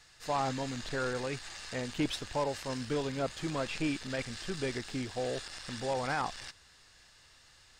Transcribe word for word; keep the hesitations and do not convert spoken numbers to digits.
fly momentarily and keeps the puddle from building up too much heat and making too big a keyhole and blowing out.